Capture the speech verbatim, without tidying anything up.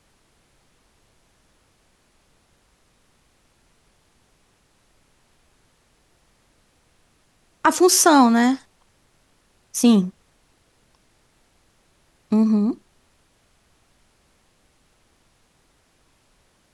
A função, né? Sim. Uhum.